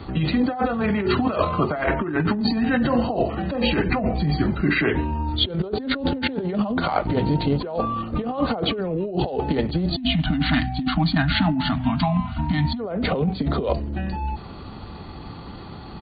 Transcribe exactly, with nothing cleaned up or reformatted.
已添加单位列出的，可在个人中心认证后再选中进行退税。选择接收退税的银行卡，点击提交，银行卡确认无误后，点击继续退税即出现税务审核中，点击完成即可。